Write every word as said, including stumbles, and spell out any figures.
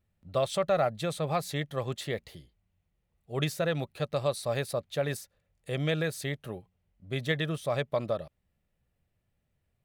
ଦଶଟା ରାଜ୍ୟସଭା ସିଟ୍ ରହୁଛି ଏଠି । ଓଡ଼ିଶାରେ ମୁଖ୍ୟତଃ ଶହେ ସତଚାଳିଶ ଏମ୍ ଏଲ୍ ଏ ସିଟ୍‌ରୁ ବିଜେଡ଼ିରୁ ଶହେ ପନ୍ଦର ।